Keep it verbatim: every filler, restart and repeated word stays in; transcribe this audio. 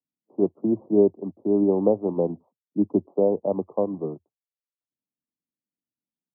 To appreciate imperial measurements, you could say I'm a convert.